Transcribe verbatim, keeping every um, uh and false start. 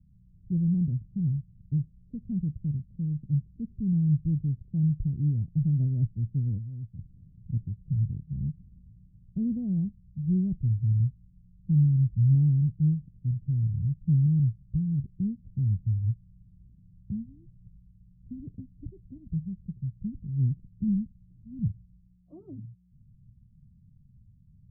You remember, Hamas is six hundred twenty kills and fifty-nine bridges from Paia, and the rest is civilization, which is counted, right? Olivera grew up in Hamas. Her mom's mom is from Hamas. Her mom's dad is from Hamas. I asked Jody what it's like to have such a deep roots in Hamas. Oh.